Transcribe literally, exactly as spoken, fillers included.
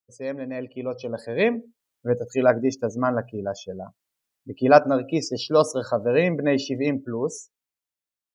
תסיים לנהל קהילות של אחרים, ותתחיל להקדיש את הזמן לקהילה שלה. בקהילת נרקיס יש שלושה עשר חברים, בני שבעים פלוס,